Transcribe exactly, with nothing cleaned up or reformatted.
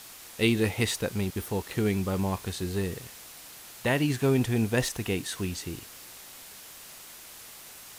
Ada hissed at me before cooing by Marcus's ear. Daddy's going to investigate, sweetie.